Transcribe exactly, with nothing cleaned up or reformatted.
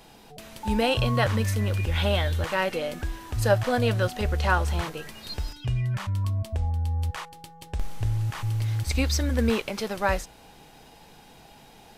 You may end up mixing it with your hands like I did, so have plenty of those paper towels handy. Scoop some of the meat into the rice.